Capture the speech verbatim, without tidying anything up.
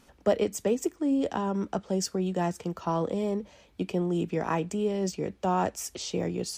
But it's basically um, a place where you guys can call in. You can leave your ideas, your thoughts, share your